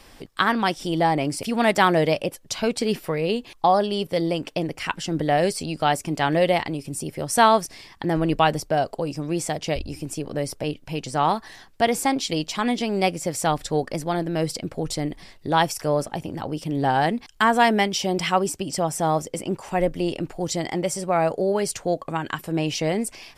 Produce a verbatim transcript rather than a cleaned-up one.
and my key learnings. So if you want to download it, it's totally free. I'll leave the link in the caption below so you guys can download it and you can see for yourselves. And then when you buy this book or you can research it, you can see what those pages are. But essentially, challenging negative self-talk is one of the most important life skills I think that we can learn. As I mentioned, how we speak to ourselves is incredibly important. And this is where I always talk around affirmations